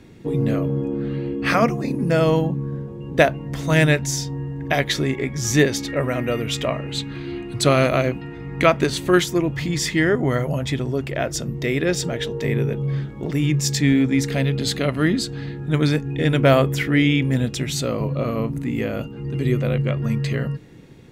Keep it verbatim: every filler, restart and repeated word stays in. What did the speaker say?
we know. How do we know that planets actually exist around other stars? And so I, I've got this first little piece here where I want you to look at some data, some actual data that leads to these kind of discoveries. And it was in about three minutes or so of the, uh, the video that I've got linked here.